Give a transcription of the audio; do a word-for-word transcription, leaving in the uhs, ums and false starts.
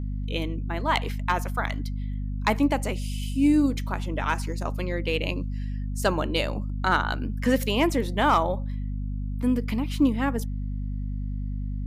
in my life as a friend? I think that's a huge question to ask yourself when you're dating someone new. Um, because if the answer is no, then the connection you have is